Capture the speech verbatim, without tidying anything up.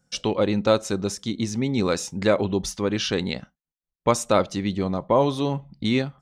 что ориентация доски изменилась для удобства решения. Поставьте видео на паузу и